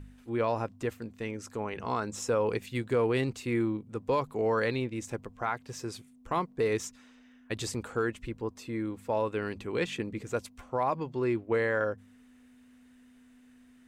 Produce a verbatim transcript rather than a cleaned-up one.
We all have different things going on. So if you go into the book or any of these type of practices prompt-based, I just encourage people to follow their intuition, because that's probably where